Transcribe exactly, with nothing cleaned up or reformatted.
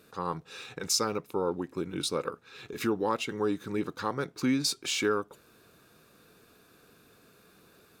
com and sign up for our weekly newsletter. If you're watching where you can leave a comment, please share a